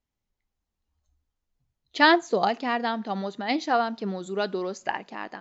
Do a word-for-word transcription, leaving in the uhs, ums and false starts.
چند سوال کردم تا مطمئن شوم که موضوع را درست درک کردم.